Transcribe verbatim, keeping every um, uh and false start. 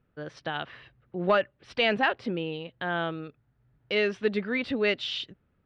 this stuff, what stands out to me um, is the degree to which